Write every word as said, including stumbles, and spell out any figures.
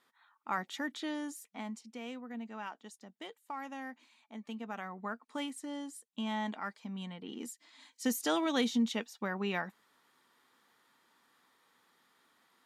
our churches, and today we're going to go out just a bit farther and think about our workplaces and our communities. So still relationships where we are